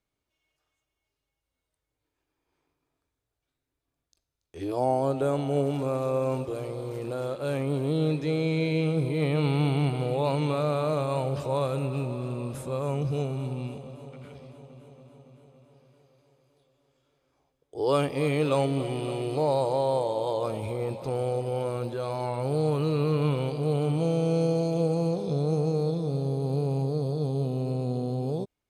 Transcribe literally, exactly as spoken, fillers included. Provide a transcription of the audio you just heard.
يعلم ما بين أيديهم وما خلفهم وإلى الله ترجع الأمور.